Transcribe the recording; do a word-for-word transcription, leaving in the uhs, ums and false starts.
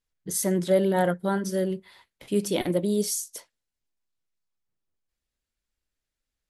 سندريلا، رابنزل، بيوتي اند ذا بيست.